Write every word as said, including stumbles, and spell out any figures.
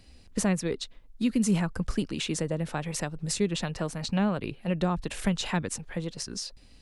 Besides which, you can see how completely she's identified herself with Monsieur de Chantel's nationality and adopted French habits and prejudices.